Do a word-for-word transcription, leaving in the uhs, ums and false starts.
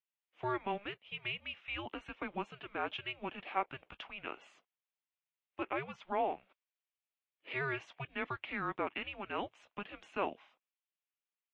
For a moment, he made me feel as if I wasn't imagining what had happened between us. But I was wrong. Harris would never care about anyone else but himself.